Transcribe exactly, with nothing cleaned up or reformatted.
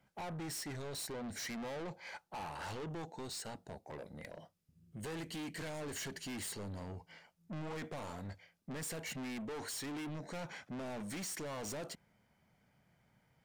aby si ho slon všimol a hlboko sa poklonil. Veľký kráľ všetkých slonov, môj pán, mesačný boh Silimuka ma vyslal za